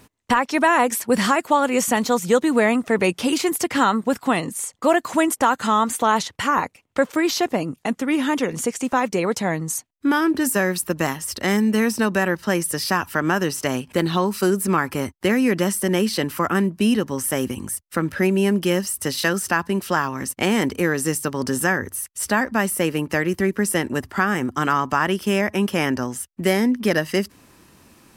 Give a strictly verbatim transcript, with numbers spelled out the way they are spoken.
Pack your bags with high-quality essentials you'll be wearing for vacations to come with Quince. Go to quince.com slash pack for free shipping and three sixty-five day returns. Mom deserves the best, and there's no better place to shop for Mother's Day than Whole Foods Market. They're your destination for unbeatable savings, from premium gifts to show-stopping flowers and irresistible desserts. Start by saving thirty-three percent with Prime on all body care and candles. Then get a fifty